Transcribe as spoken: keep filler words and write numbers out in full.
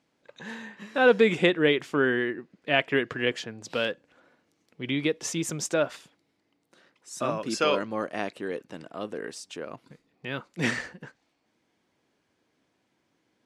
Not a big hit rate for accurate predictions, but we do get to see some stuff. Some oh, people so... are more accurate than others, Joe. Yeah.